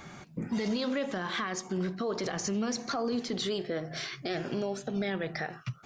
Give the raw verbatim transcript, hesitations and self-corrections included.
The New River has been reported as the most polluted river in North America.